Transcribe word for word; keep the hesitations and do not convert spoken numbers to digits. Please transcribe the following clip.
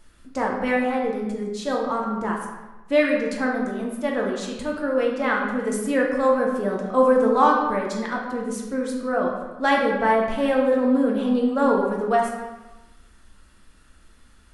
Duck bareheaded into the chill autumn dusk. Very determinedly and steadily she took her way down through the sere clover field, over the log bridge and up through the spruce grove, lighted by a pale little moon hanging low over the west